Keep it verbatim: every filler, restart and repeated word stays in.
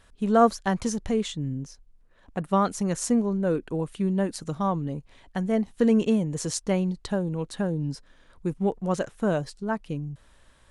He loves anticipations, advancing a single note or a few notes of the harmony, and then filling in the sustained tone or tones with what was at first lacking.